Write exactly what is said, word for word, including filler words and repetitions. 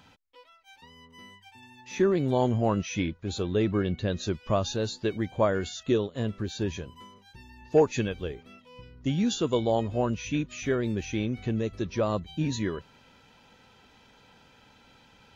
Shearing longhorn sheep is a labor-intensive process that requires skill and precision. Fortunately, the use of a longhorn sheep shearing machine can make the job easier.